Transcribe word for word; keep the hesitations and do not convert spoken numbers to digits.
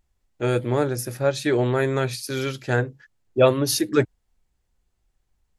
Evet, maalesef her şeyi onlinelaştırırken yanlışlıkla